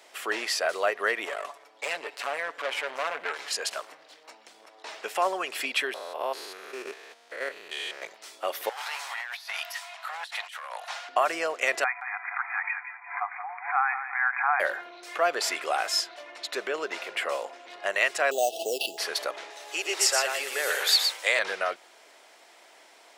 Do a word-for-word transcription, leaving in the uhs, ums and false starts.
free satellite radio, and a tire pressure monitoring system. The following features: a folding rear seat, cruise control, audio anti-theft protection, a full-size spare tire, privacy glass, stability control, an anti-lock braking system, heated side view mirrors, and an